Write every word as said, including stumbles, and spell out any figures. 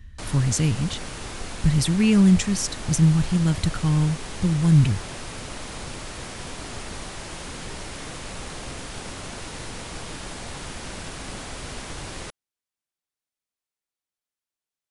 for his age, but his real interest was in what he loved to call the wonder.